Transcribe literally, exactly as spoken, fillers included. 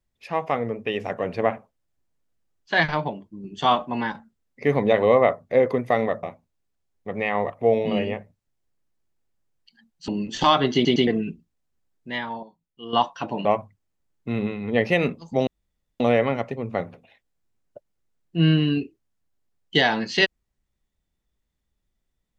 ชอบฟังดนตรีสากลใช่ป่ะใช่ครับผมผมชอบมากคือผมอยากรู้ว่าแบบเออคุณฟังแบบแบบแนวแบบวงๆอืมอะไรเงี้ยผมชอบเป็นจริงๆเป็นแนวล็อกครับผมล็อกอืมอืมอย่างเช่นวงอะไรบ้างครับที่คุณฟังอืมอย่างเช่น